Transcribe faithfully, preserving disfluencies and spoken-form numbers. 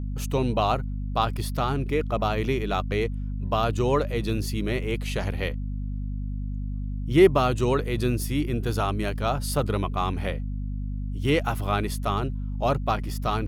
स्टोनबार पाकिस्तान के कबायली इलाक़े बाजोड़ एजेंसी में एक शहर है। ये बाजोड़ एजेंसी इंतज़ामिया का सदर मक़ाम है। ये अफ़ग़ानिस्तान और पाकिस्तान